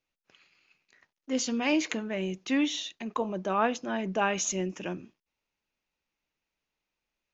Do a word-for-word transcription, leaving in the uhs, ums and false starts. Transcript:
Dizze minsken wenje thús en komme deis nei it deisintrum.